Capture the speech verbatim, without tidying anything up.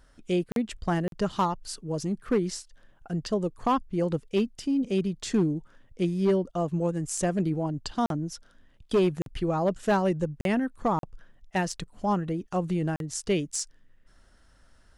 Acreage planted to hops was increased until the crop yield of eighteen eighty-two, a yield of more than seventy-one tons, gave the Puyallup Valley the banner crop as to quantity of the United States.